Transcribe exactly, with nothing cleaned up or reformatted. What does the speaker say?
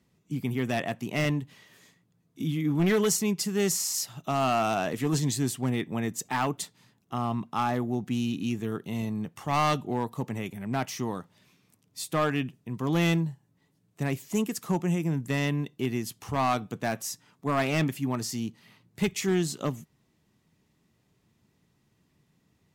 You can hear that at the end. You, when you're listening to this, uh, if you're listening to this when it when it's out, um, I will be either in Prague or Copenhagen. I'm not sure. Started in Berlin, then I think it's Copenhagen, then it is Prague, but that's where I am if you want to see pictures of